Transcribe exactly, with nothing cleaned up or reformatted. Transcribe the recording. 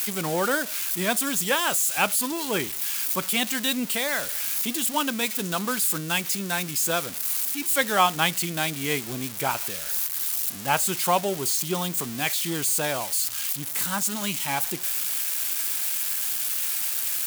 in order? The answer is yes, absolutely. But Cantor didn't care. He just wanted to make the numbers for nineteen ninety-seven. He'd figure out nineteen ninety-eight when he got there. And that's the trouble with stealing from next year's sales. You constantly have to